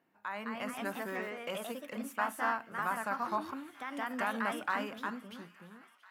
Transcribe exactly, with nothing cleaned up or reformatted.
Ein, ein Esslöffel Essig ins Wasser, Wasser kochen, dann, dann das Ei anpieken.